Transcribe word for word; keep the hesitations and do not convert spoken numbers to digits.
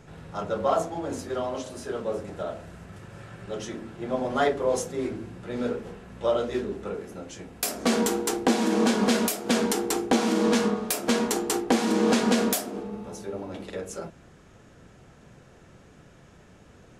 a da bas bubanj svira ono što svira bas gitara. Znači, imamo najprostiji primjer paradidu prvi, znači. Pa sviramo na keca.